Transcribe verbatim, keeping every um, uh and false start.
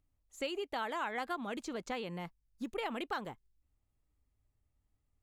செய்தித்தாள அழகா மடிச்சு வச்சா என்ன? இப்படியா மடிப்பாங்க?